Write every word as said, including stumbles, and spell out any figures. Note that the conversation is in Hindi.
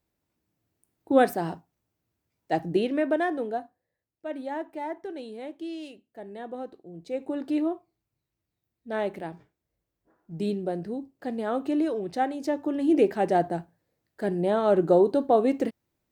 कुंवर साहब, तकदीर में बना दूंगा, पर यह कैद तो नहीं है कि कन्या बहुत ऊंचे कुल की हो। नायक राम, दीन बंधु, कन्याओं के लिए ऊंचा नीचा कुल नहीं देखा जाता। कन्या और गौ तो पवित्र।